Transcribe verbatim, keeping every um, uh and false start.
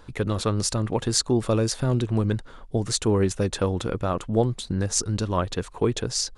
He could not understand what his schoolfellows found in women, or the stories they told about wantonness and delight of coitus.